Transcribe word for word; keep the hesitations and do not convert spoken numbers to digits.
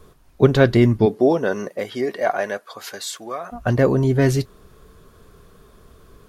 Unter den Bourbonen erhielt er eine Professur an der Universität.